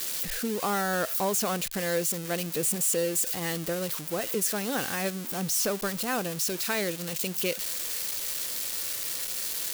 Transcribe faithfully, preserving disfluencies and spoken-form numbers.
who are also entrepreneurs and running businesses, and they're like, what is going on? I'm I'm so burnt out. I'm so tired. And I think it